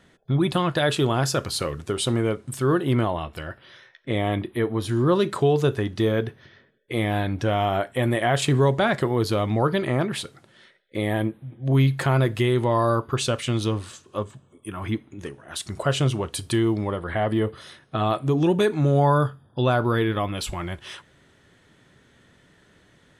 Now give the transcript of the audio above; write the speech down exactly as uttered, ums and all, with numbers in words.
We talked actually last episode. There's somebody that threw an email out there, and it was really cool that they did. And uh, and they actually wrote back. It was uh, Morgan Anderson, and we kind of gave our perceptions of of you know he they were asking questions, what to do, and whatever have you. Uh, a little bit more elaborated on this one. And